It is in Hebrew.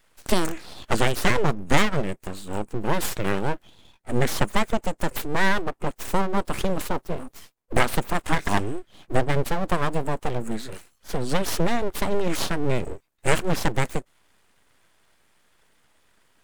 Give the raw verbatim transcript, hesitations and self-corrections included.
כן. אז האישה המודרנית הזאת, ברסלר, משווקת את עצמה בפלטפורמות הכי מסורתיות, באספת העם ובאמצעות הרדיו והטלוויזיה. שזה שני אמצעים ישנים. איך משווקת